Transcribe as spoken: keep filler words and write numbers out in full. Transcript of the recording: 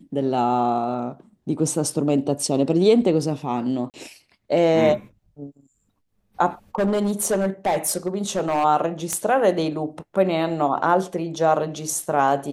della- di questa strumentazione. Praticamente cosa fanno? Eh, Mm. a- quando iniziano il pezzo cominciano a registrare dei loop, poi ne hanno altri già registrati